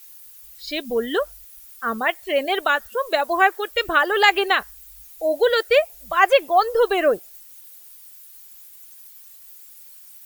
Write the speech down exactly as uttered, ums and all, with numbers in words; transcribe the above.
সে বলল, আমার ট্রেনের বাথরুম ব্যবহার করতে ভালো লাগে না, ওগুলোতে বাজে গন্ধ বেরোয়।